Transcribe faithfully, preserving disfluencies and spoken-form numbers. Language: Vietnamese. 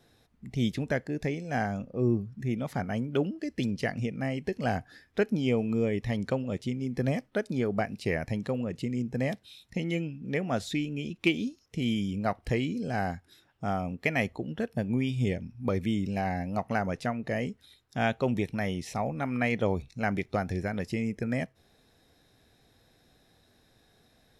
thì chúng ta cứ thấy là ừ thì nó phản ánh đúng cái tình trạng hiện nay, tức là rất nhiều người thành công ở trên Internet, rất nhiều bạn trẻ thành công ở trên Internet. Thế nhưng nếu mà suy nghĩ kỹ thì Ngọc thấy là uh, cái này cũng rất là nguy hiểm, bởi vì là Ngọc làm ở trong cái uh, công việc này sáu năm nay rồi, làm việc toàn thời gian ở trên Internet.